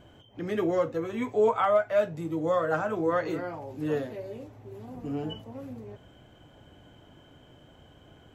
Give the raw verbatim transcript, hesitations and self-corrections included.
You mean the world? W O R L D, the world. I had the word in. Yeah. Okay. Yeah. Mm-hmm.